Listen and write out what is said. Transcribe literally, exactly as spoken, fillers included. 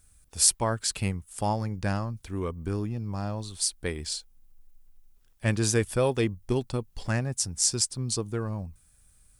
The sparks came falling down through a billion miles of space, and as they fell, they built up planets and systems of their own.